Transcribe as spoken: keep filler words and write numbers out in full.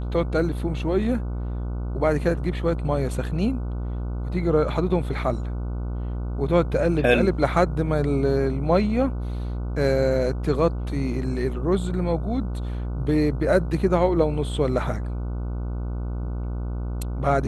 تقعد تقلب فيهم شويه، وبعد كده تجيب شويه ميه سخنين وتيجي را- حاططهم في الحله، وتقعد تقلب حلو. تقلب لحد ما ال- الميه آه، تغطي ال- الرز اللي موجود ب- بقد كده عقله ونص ولا حاجه. بعد